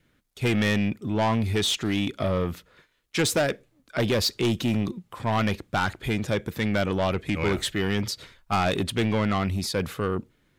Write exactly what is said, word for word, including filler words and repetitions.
came in, long history of just that, I guess, aching chronic back pain type of thing that a lot of people oh, yeah. experience. Uh, it's been going on, he said, for